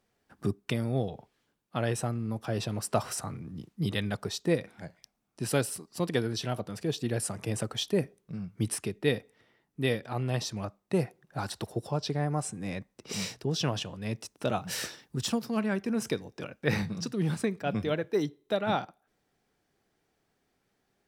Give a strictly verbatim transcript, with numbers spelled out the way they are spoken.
物件を新井さんの会社のスタッフさん に, に連絡して、はい、で そ, れその時は全然知らなかったんですけど、シティライツさん検索して見つけて、うん、で案内してもらって、あちょっとここは違いますねって、うん、どうしましょうねって言ったら、うん、うちの隣空いてるんですけどって言われて、うん、ちょっと見ませんかって言われて行ったら